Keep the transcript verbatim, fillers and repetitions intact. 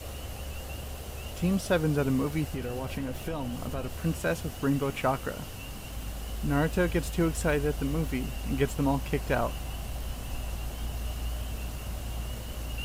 Team seven's at a movie theater watching a film about a princess with rainbow chakra. Naruto gets too excited at the movie and gets them all kicked out.